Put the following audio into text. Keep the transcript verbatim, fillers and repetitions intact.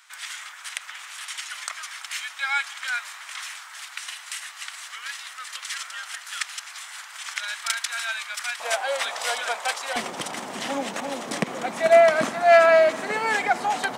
Ніфіга тебе! Allez, les gars, accélère, accélère, accélérez les garçons, c'est